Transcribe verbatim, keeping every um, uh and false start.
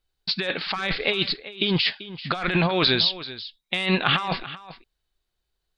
that five eighths inch garden hoses and half